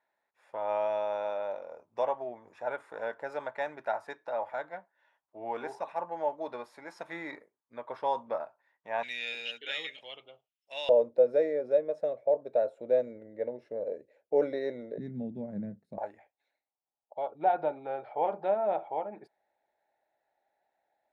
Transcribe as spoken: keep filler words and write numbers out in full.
فضربوا مش عارف كذا مكان بتاع ستة أو حاجة، ولسه اوف. الحرب موجودة، بس لسه في نقاشات بقى يعني. مشكلة أوي زي الحوار ده. اه انت زي زي مثلا الحوار بتاع السودان جنوب الشمال. قول لي ايه ال- ايه الموضوع هناك صحيح؟ اه لا، ده ال- الحوار ده حوار